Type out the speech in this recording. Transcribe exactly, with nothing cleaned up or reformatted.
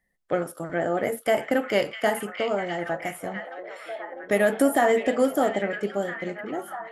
por los corredores, ca creo que casi toda la vacación. Pero, ¿tú sabes, te gusta otro tipo de películas?